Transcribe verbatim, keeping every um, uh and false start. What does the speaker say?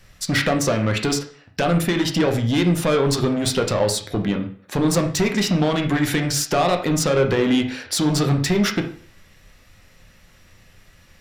Stand sein möchtest, dann empfehle ich dir auf jeden Fall, unsere Newsletter auszuprobieren. Von unserem täglichen Morning Briefing Startup Insider Daily zu unseren Themenspezifischen